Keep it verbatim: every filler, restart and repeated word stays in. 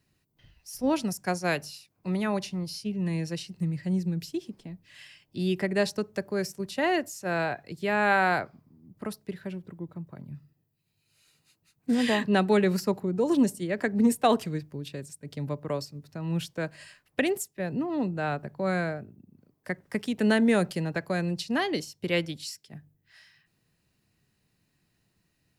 Сложно сказать. У меня очень сильные защитные механизмы психики. И когда что-то такое случается, я просто перехожу в другую компанию. Ну да. На более высокую должность, и я как бы не сталкиваюсь, получается, с таким вопросом, потому что, в принципе, ну да, такое, как, какие-то намеки на такое начинались периодически.